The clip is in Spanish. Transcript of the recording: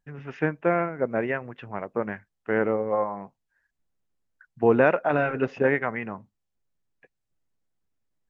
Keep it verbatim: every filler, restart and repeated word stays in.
En los sesenta ganarían muchos maratones, pero volar a la velocidad que camino.